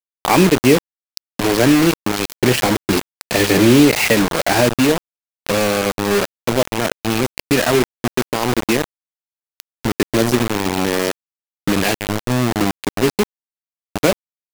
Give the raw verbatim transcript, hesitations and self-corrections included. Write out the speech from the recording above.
عمرو دياب مغني ما يختلفش عليه، اغانيه حلوه هاديه. آه طبعا ناس كتير قوي بتسمع عمرو دياب بتتمزج من من اغانيه وبتتبسط، بس